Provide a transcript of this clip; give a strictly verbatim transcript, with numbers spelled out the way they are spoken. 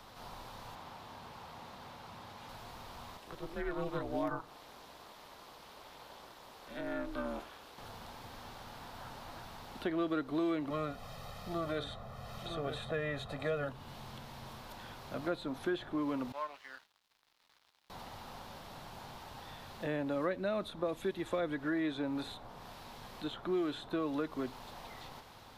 With maybe a little bit of water. And uh, take a little bit of glue and glue, glue this so it stays together. I've got some fish glue in the bottle here. And uh, right now it's about fifty-five degrees and this, this glue is still liquid.